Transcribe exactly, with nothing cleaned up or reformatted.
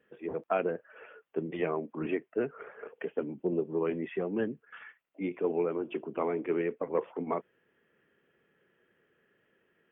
Ara també hi ha un projecte que estem a punt d'aprovar inicialment i que volem executar l'any que ve per reformar